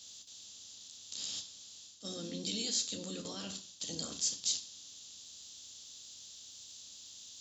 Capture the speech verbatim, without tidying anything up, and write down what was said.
Менделеевский бульвар, тринадцать.